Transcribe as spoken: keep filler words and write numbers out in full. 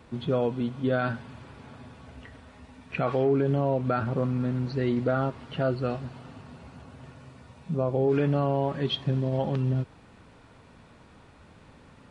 جابیه که قولنا بحر من زیبق کذا و قولنا اجتماع